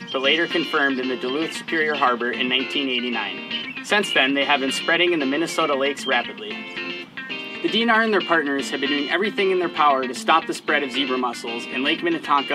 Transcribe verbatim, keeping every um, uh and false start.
but later confirmed in the Duluth Superior Harbor in nineteen eighty-nine. Since then, they have been spreading in the Minnesota lakes rapidly. The D N R and their partners have been doing everything in their power to stop the spread of zebra mussels in Lake Minnetonka